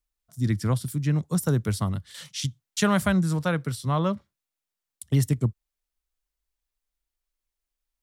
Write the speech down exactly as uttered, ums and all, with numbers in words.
direcție, vreau să fiu genul ăsta de persoană. Și cel mai fain în dezvoltare personală este că